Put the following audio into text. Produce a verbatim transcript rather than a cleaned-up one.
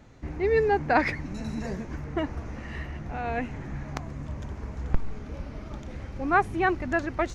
Именно так. У нас с Янкой даже почти